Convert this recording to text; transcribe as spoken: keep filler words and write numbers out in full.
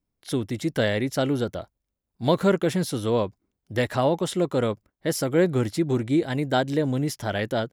चवथीची तयारी चालू जाता. मखर कशें सजोवप, देखावो कसलो करप हें सगळें घरचीं भुरगीं आनी दादले मनीस थारायतात